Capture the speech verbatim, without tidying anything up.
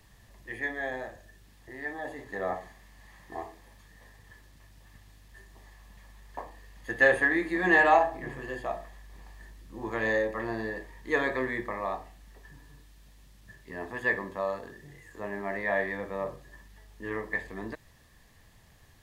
Et je me, je me assistais là. Moi. C'était celui qui venait là, il faisait ça. Il n'y avait que lui par là. Il en faisait comme ça dans les mariages, il y avait pas des orchestres.